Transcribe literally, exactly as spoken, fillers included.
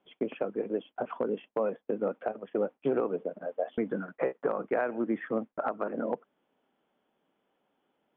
که شاگردش از خودش با استعدادتر باشه و جلو بزنه ازش. میدونم ادعاگر بود ایشون، اولین